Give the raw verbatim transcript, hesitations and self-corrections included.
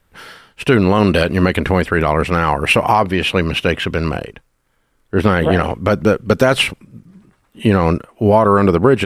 student loan debt and you're making twenty-three dollars an hour. So obviously mistakes have been made. There's not, right. you know, but, but, but that's, you know, water under the bridge.